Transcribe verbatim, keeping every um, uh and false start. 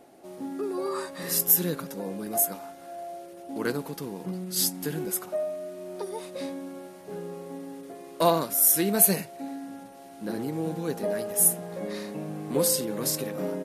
う失礼かとは思いますが、俺のことを知ってるんですか？ああ、すいません。何も覚えてないんです。もしよろしければ